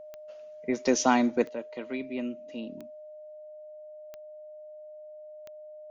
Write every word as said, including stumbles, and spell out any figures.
is designed with a Caribbean theme.